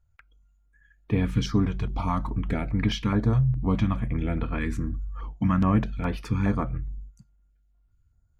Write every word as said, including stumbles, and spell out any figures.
Der verschuldete Park- und Gartengestalter wollte nach England reisen, um erneut reich zu heiraten.